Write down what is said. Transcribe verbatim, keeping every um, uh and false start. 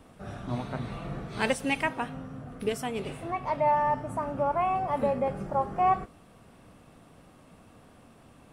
Mau makan. Ada snack apa? Biasanya deh. Snack ada pisang goreng, ada Dutch croquette.